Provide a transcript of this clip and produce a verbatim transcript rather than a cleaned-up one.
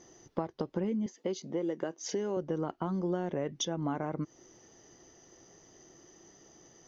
Partoprenis eĉ delegacio de la angla reĝa mararmeo.